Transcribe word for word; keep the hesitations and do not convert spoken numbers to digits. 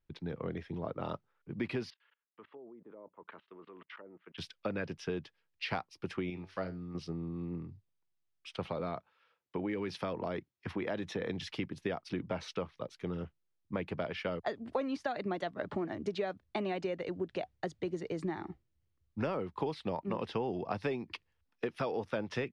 in it or anything like that. Because before we did our podcast, there was a trend for just unedited chats between friends and stuff like that. But we always felt like if we edit it and just keep it to the absolute best stuff, that's going to make a better show. Uh, when you started My Dad Wrote a Porno, did you have any idea that it would get as big as it is now? No, of course not. Mm. Not at all. I think it felt authentic.